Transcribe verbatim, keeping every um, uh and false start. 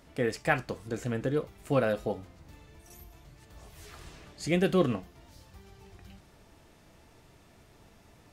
que descarto del cementerio fuera del juego. Siguiente turno.